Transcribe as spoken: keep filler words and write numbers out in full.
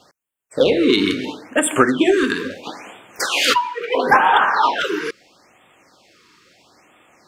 Hey, that's pretty good.